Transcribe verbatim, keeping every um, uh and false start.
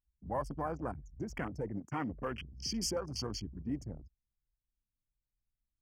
While supplies last. Discount taken at time of purchase. See sales associate for details.